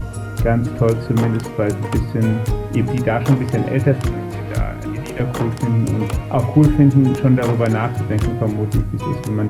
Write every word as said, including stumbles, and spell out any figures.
Ganz toll zumindest, weil sie ein bisschen, eben die da schon ein bisschen älter sind, die da die Lieder cool finden und auch cool finden, schon darüber nachzudenken, vermutlich, wie es ist, wenn man